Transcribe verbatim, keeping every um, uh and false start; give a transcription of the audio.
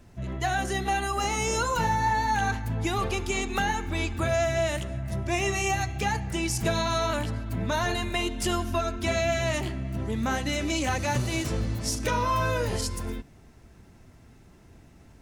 It doesn't matter where you are, you can keep my regrets. 'Cause baby, I got these scars, reminding me to forget, reminding me I got these scars.